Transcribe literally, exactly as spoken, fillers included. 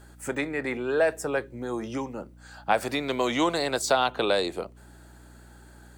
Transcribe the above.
verdiende hij letterlijk miljoenen. Hij verdiende miljoenen in het zakenleven.